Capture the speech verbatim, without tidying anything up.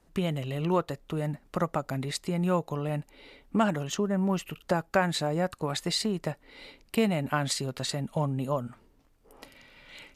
pienelle luotettujen propagandistien joukolleen mahdollisuuden muistuttaa kansaa jatkuvasti siitä, kenen ansiota sen onni on.